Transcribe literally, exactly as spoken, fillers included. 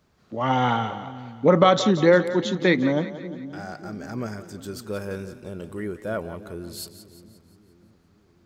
Wow. What about you, Derek? What you think, man? I, I'm, I'm gonna have to just go ahead and, and agree with that one because